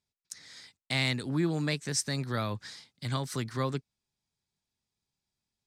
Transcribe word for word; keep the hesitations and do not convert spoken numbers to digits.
and we will make this thing grow and hopefully grow the